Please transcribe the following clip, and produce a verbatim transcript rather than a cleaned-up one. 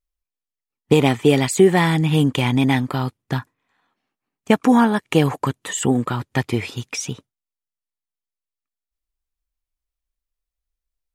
Vedä vielä syvään henkeä nenän kautta ja puhalla keuhkot suun kautta tyhjiksi.